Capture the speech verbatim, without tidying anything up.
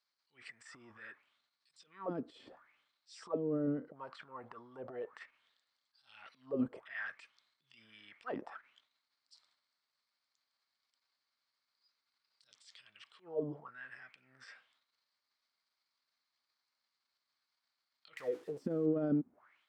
we can see that it's a much slower, much more deliberate uh, look at the plant. That's kind of cool when that happens. Okay, and so um,